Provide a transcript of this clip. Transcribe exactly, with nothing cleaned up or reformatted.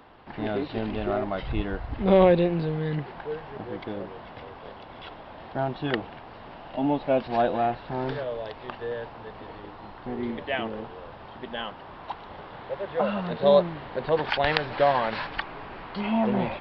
Yeah, I zoomed in right on my Peter. No, I didn't zoom in. Okay, good. Round two. Almost got to light last time. You know, like do this and then do these. Keep it down. Good. Keep it down. Oh, until, until the flame is gone. Damn it.